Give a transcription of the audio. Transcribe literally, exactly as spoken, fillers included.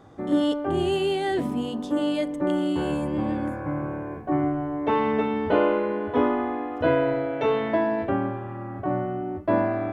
i evighet in.